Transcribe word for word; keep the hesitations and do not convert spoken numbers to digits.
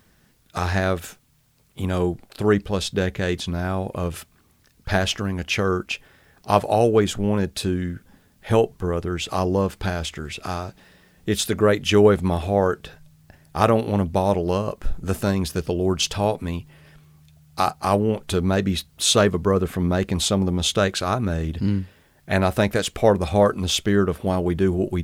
I have, you know, three plus decades now of pastoring a church. I've always wanted to help brothers. I love pastors. I, it's the great joy of my heart. I don't want to bottle up the things that the Lord's taught me. I, I want to maybe save a brother from making some of the mistakes I made. Mm. And I think that's part of the heart and the spirit of why we do what we